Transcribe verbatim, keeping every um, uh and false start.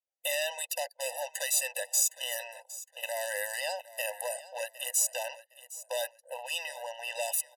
And we talked about home price index in in our area and what, what it's done. But we knew when we left